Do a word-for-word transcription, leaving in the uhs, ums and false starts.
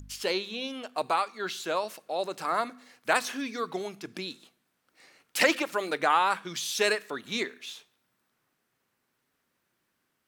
saying about yourself all the time, that's who you're going to be. Take it from the guy who said it for years.